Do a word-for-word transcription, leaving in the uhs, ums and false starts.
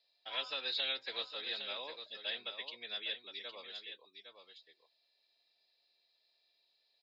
Arraza desagertzeko zorian dago eta hainbat ekimen abiatu dira babesteko.